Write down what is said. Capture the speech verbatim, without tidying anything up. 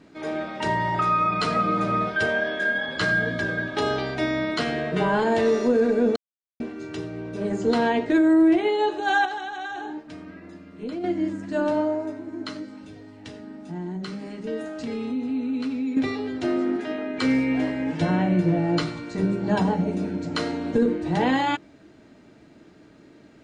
My world is like a river, it is dark and it is deep. Night after night, the past